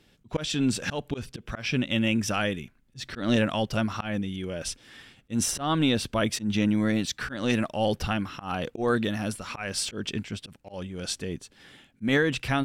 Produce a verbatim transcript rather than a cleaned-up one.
Questions help with depression and anxiety. It's currently at an all-time high in the U S Insomnia spikes in January. It's currently at an all-time high. Oregon has the highest search interest of all U S states. Marriage counseling